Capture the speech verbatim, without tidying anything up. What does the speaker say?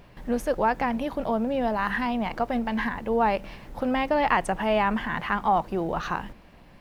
รู้สึกว่าการที่คุณโอ๊ตไม่มีเวลาให้เนี่ยก็เป็นปัญหาด้วยคุณแม่ก็เลยอาจจะพยายามหาทางออกอยู่อะค่ะ